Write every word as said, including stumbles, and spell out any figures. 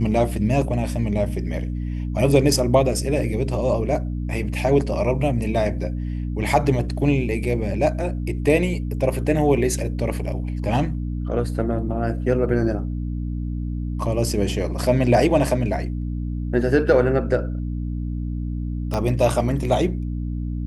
لاعب في دماغك وانا هخمن لاعب في دماغي، وهنفضل نسال بعض اسئله اجابتها اه او لا، هي بتحاول تقربنا من اللاعب ده، ولحد ما تكون الاجابه لا، التاني الطرف التاني هو اللي يسال الطرف الاول. تمام. خلاص تمام معاك، يلا بينا نلعب. خلاص يا باشا، يلا خمن لعيب وانا اخمن لعيب. انت هتبدأ ولا انا ابدأ؟ طب انت خمنت اللعيب؟